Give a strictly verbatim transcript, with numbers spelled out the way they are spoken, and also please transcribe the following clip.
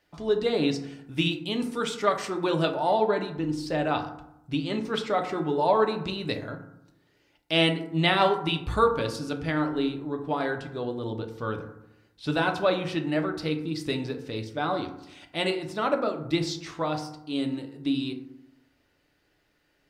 couple of days, the infrastructure will have already been set up. The infrastructure will already be there. And now the purpose is apparently required to go a little bit further. So that's why you should never take these things at face value. And it's not about distrust in the